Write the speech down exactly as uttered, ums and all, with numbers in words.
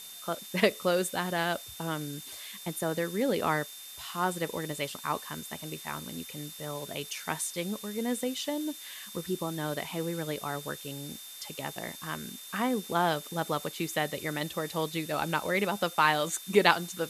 cl- close that up. Um, and so there really are positive organizational outcomes that can be found when you can build a trusting organization where people know that, hey, we really are working together. Um, I love, love, love what you said that your mentor told you, though. I'm not worried about the files. Get out into the